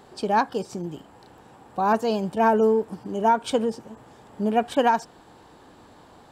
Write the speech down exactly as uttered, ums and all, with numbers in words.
చిరాకేసింది. పాత యంత్రాలు, నిరాక్షరు నిరక్షరా